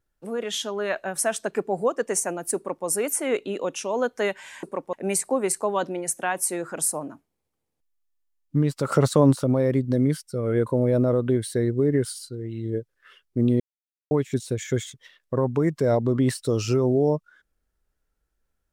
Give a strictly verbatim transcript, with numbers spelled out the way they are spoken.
Вирішили все ж таки погодитися на цю пропозицію і очолити міську військову адміністрацію Херсона. Місто Херсон – це моє рідне місто, в якому я народився і виріс. І мені хочеться щось робити, аби місто жило,